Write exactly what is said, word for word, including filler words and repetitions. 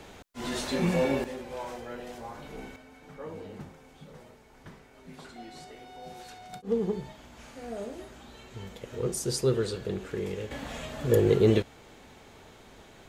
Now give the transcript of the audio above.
You just do one big long running locking curling. So you used to use staples. Okay, once the slivers have been created, then the individual